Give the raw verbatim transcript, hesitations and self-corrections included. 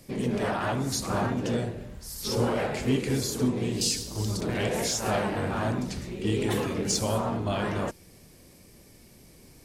In der Angst wandle, so erquickest du mich und reckst deine Hand gegen den Zorn meiner